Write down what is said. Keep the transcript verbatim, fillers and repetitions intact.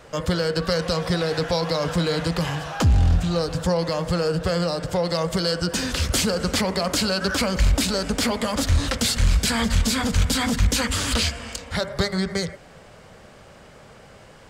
I feel like the pet, I feel like the program, feel like the gun. Feel like the program, feel like the pet, feel like the program, feel like the feel like the program, feel like the pro, feel like the program. Head bang with me.